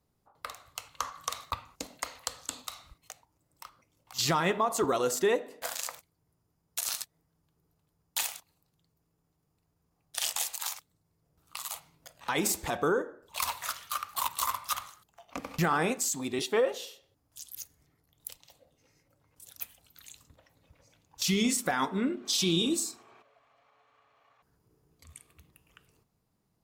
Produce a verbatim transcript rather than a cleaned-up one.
Giant mozzarella stick. Iced pepper. Giant Swedish fish. Cheese fountain, cheese.